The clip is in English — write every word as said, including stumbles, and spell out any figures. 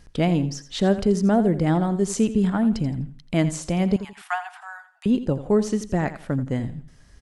James shoved his mother down on the seat behind him, and standing in front of her, beat the horses back from them.